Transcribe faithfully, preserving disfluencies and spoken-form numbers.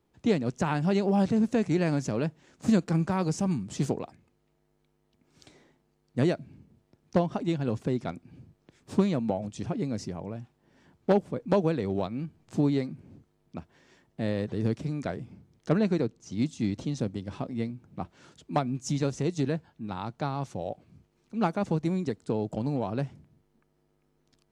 啲人又讚開影，哇！呢啲啡幾靚嘅時候咧，歡就更加個心唔舒服啦。有一日，當黑鷹喺度飛緊，灰鷹又望住黑鷹嘅時候咧，魔鬼魔鬼嚟揾灰鷹嗱，誒嚟去傾偈。咁咧佢就指住天上邊嘅黑鷹嗱，文字就寫住咧那家伙。咁那家伙點樣譯做廣東話咧？